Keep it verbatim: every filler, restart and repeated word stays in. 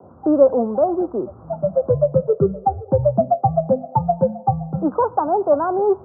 Pide un baby kit. Y justamente, mami,